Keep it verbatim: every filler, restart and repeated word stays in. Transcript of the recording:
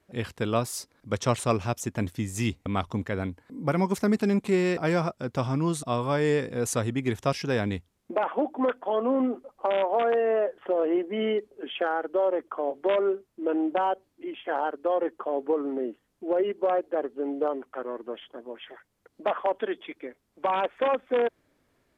اختلاس به چهار سال حبس تنفیذی محکوم کردن. برای ما گفتن میتونین که آیا تا هنوز آقای صاحبی گرفتار شده یا نه؟ به حکم قانون آقای صاحبی شهردار کابل من بعد شهردار کابل نیست و ای باید در زندان قرار داشته باشه. به خاطر چی که به اساس